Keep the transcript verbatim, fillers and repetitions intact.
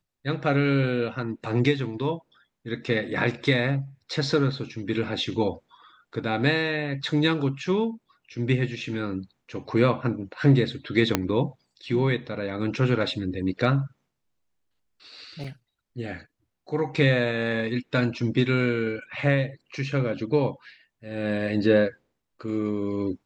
양파를 한 반 개 정도 이렇게 얇게 채 썰어서 준비를 하시고, 그 다음에 청양고추 준비해 주시면 좋고요. 한, 한 개에서 두 개 정도. 기호에 따라 양은 조절하시면 되니까. 네. 예. 그렇게 일단 준비를 해 주셔가지고, 에, 이제 그